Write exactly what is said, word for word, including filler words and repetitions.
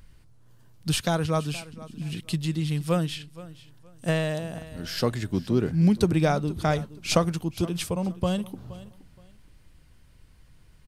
dos caras lá dos, de, que dirigem vans. É... Choque de Cultura? Muito obrigado, Caio. Choque de Cultura, eles foram no Pânico.